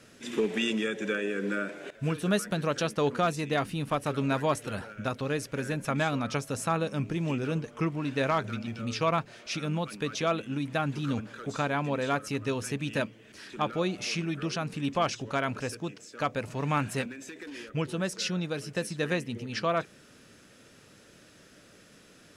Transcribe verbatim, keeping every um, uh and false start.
Mulțumesc pentru această ocazie de a fi în fața dumneavoastră. Datorez prezența mea în această sală, în primul rând, clubului de rugby din Timișoara și în mod special lui Dan Dinu, cu care am o relație deosebită. Apoi și lui Dușan Filipaș, cu care am crescut ca performanțe. Mulțumesc și Universității de Vest din Timișoara,